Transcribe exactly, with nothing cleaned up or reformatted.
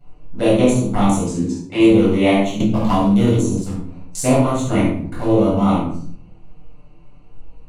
digestive processes, and their reaction upon the nervous system. Self-restraint, cola minds.